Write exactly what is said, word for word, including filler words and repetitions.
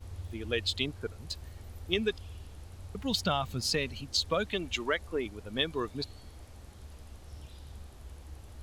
the alleged incident, in that Liberal staffers said he'd spoken directly with a member of Mister